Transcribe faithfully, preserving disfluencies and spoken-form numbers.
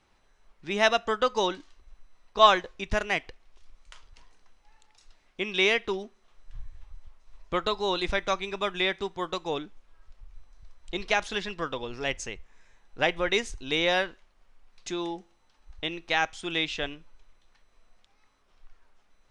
we have a protocol called Ethernet. In layer two protocol, if I talking about layer two protocol, encapsulation protocols, let's say, right word is layer two encapsulation